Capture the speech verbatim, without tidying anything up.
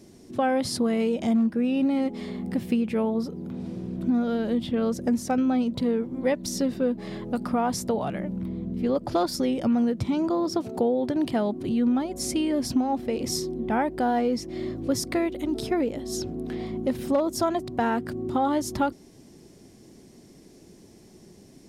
Flowers sway and green cathedrals uh, chills and sunlight to rips uh, across the water. If you look closely among the tangles of gold and kelp, you might see a small face, dark eyes, whiskered and curious. It floats on its back, paws tucked